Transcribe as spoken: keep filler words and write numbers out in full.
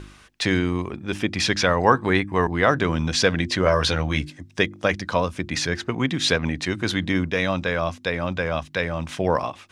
to the fifty-six hour work week where we are doing the seventy-two hours in a week. They like to call it fifty-six, but we do seventy-two because we do day on, day off, day on, day off, day on, four off.